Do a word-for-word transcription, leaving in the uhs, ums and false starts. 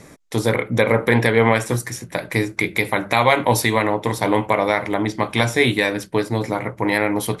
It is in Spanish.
Entonces de, de repente había maestros que, se, ta- que, que, que faltaban o se iban a otro salón para dar la misma clase y ya después nos la reponían a nosotros.